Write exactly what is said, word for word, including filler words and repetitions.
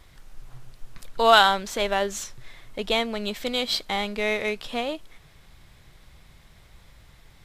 or um, save as again when you finish and go OK.